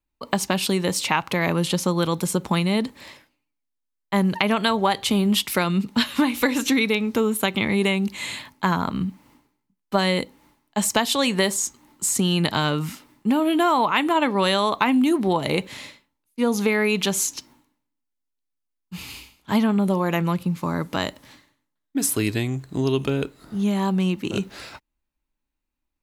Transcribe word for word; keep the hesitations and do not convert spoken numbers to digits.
especially this chapter, I was just a little disappointed. And I don't know what changed from my first reading to the second reading. Um, but especially this scene of, no, no, no, I'm not a royal, I'm New Boy, feels very just, I don't know the word I'm looking for, but misleading a little bit. Yeah, maybe.